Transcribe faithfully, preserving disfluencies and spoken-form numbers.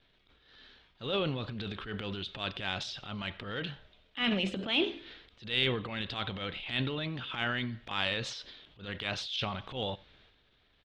Hello and welcome to the Career Builders Podcast. I'm Mike Bird. I'm Lisa Plain. Today we're going to talk about handling hiring bias with our guest, Shauna Cole.